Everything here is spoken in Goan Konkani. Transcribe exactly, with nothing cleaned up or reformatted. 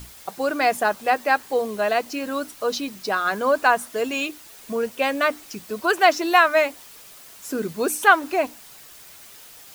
पूर मॅसांतल्या त्या पोंगलाची रूच अशी जानोत आसतली म्हूण केन्ना चिंतूंकच नाशिल्लें हावें. सुरबूस सामकें.